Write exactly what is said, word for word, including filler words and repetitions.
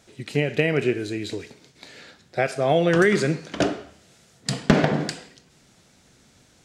you can't damage it as easily. That's the only reason